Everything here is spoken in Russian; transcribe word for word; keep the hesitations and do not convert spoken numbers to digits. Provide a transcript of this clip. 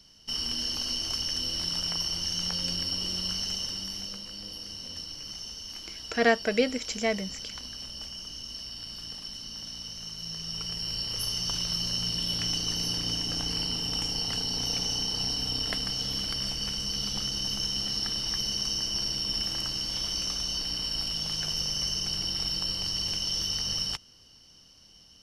Парад Победы в Челябинске.